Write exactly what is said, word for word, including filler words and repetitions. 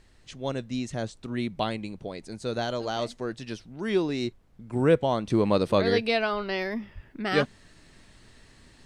each one of these has three binding points, and so that allows okay. for it to just really grip onto a motherfucker. Really get on there, Matt. Yep.